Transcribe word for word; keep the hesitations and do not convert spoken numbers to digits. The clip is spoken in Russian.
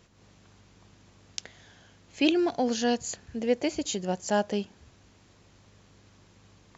фильм лжец две тысячи двадцатый